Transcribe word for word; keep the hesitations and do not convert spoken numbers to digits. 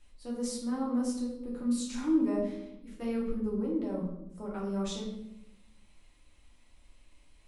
So the smell must have become stronger if they opened the window, thought Alyosha.